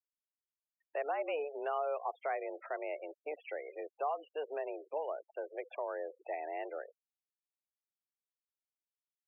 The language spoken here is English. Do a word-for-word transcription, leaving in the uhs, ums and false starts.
There may be no Australian Premier in history who's dodged as many bullets as Victoria's Dan Andrews.